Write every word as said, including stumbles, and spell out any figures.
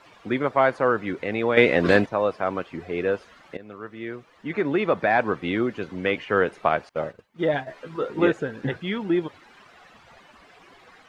leave a five-star review anyway, and then tell us how much you hate us in the review. You can leave a bad review, just make sure it's five stars. Yeah, l- listen, yeah. if you leave a